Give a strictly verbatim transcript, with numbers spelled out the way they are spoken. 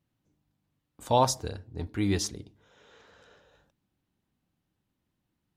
faster than previously.